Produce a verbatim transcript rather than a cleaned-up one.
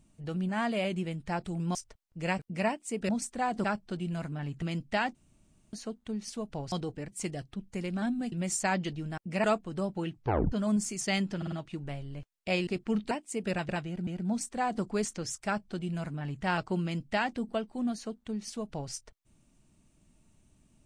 Addominale è diventato un must, gra- grazie per mostrato atto di normalità mentale. Sotto il suo post modo per sé da tutte le mamme il messaggio di una groppo dopo il parto non si sentono più belle, è il che pur grazie per avermi mostrato questo scatto di normalità ha commentato qualcuno sotto il suo post.